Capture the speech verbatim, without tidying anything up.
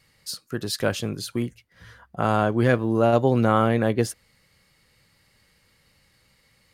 for discussion this week. Uh, we have level nine, I guess.